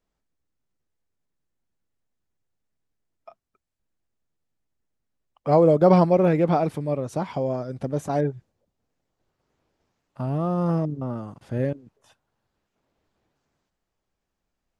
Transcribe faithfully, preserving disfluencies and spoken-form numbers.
او لو جابها مرة هيجيبها ألف مرة، صح؟ هو انت بس عايز. اه فاهم.